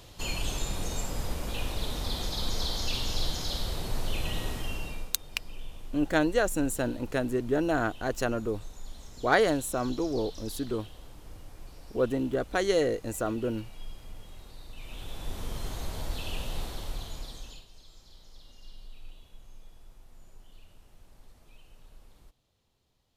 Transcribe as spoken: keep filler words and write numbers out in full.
Nkandia sensan nkandia dua na acha no do. Wayɛ nsamdo wɔ nsu do. Wɔde ndua pa yɛ nsamdo no.